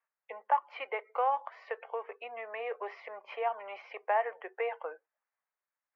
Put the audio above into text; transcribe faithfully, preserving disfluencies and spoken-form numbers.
Une partie des corps se trouve inhumée au cimetière municipal de Peyreux.